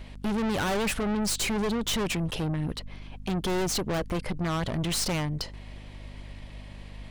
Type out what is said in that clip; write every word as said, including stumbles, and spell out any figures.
Even the Irish woman's two little children came out, and gazed at what they could not understand.